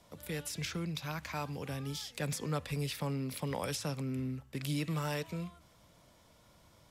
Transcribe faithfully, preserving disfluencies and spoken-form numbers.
Ob wir jetzt einen schönen Tag haben oder nicht, ganz unabhängig von, von äußeren Begebenheiten.